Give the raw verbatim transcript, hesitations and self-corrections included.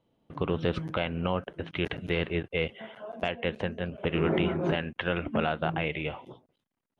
Cruises Connaught Street there is a pedestrian priority central plaza area.